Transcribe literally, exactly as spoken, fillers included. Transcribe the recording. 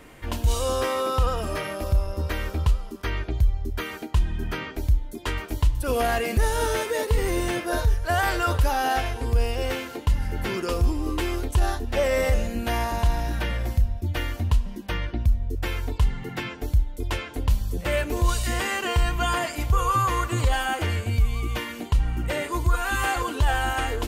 Tuari na beriba la loka we kuro huta ena emu ereva ibudi ai egugwa ula